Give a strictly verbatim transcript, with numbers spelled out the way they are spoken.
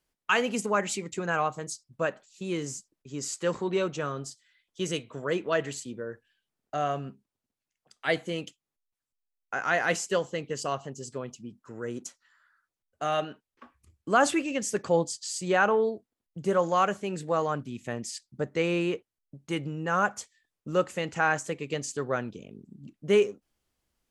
I think he's the wide receiver two in that offense, but he is, he's still Julio Jones. He's a great wide receiver. Um, I think, I, I still think this offense is going to be great. Um, last week against the Colts, Seattle did a lot of things well on defense, but they did not look fantastic against the run game. They,